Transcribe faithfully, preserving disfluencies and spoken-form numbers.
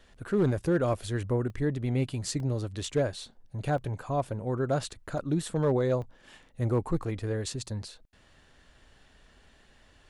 The crew in the third officer's boat appeared to be making signals of distress, and Captain Coffin ordered us to cut loose from our whale and go quickly to their assistance.